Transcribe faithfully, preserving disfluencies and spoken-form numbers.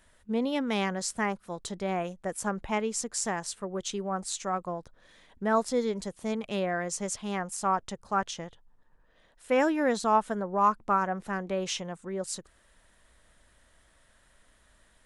Many a man is thankful today that some petty success for which he once struggled melted into thin air as his hand sought to clutch it. Failure is often the rock-bottom foundation of real success.